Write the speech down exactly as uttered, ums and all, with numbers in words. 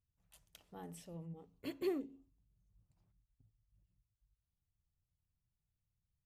Ma insomma,